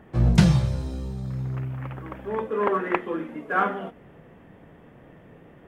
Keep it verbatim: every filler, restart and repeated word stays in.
Nosotros le solicitamos